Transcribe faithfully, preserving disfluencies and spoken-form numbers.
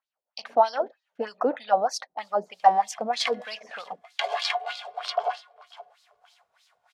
It followed Feel Good Lost and was the band's commercial breakthrough.